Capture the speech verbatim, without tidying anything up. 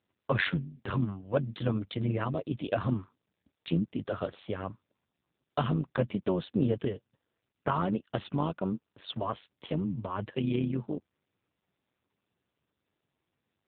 अशुद्धं वज्रं चिनुयाम इति अहं चिन्तितः स्याम्। अहं कथितोऽस्मि यत् तानि अस्माकं स्वास्थ्यं बाधयेयुः।